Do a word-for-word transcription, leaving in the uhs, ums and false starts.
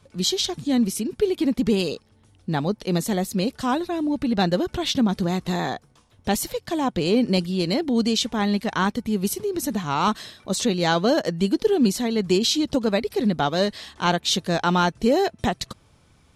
විශේෂඥයන් විසින් පිළිගෙන තිබේ. නමුත් එම සැලැස්මේ කාලරාමුව පිළිබඳව ප්‍රශ්න මතුව ඇත. පැසිෆික් කලාපයේ නැගියෙන භූදේශපාලනික ආතතිය විසඳීම සඳහා ඔස්ට්‍රේලියාව දිගුදුර මිසයිල දේශීය තොග වැඩි කරන බව ආරක්ෂක අමාත්‍ය පැට්